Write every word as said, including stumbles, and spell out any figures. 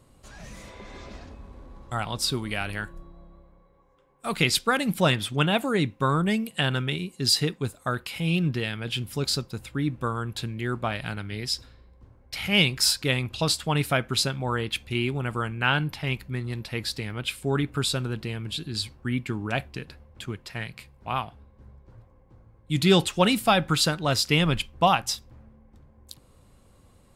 All right, let's see what we got here. Okay, Spreading Flames. Whenever a burning enemy is hit with arcane damage, inflicts up to three burn to nearby enemies. Tanks gain plus twenty-five percent more H P. Whenever a non-tank minion takes damage, forty percent of the damage is redirected to a tank. Wow. You deal twenty-five percent less damage, but